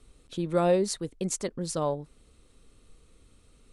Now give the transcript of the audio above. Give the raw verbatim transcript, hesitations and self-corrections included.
She rose with instant resolve.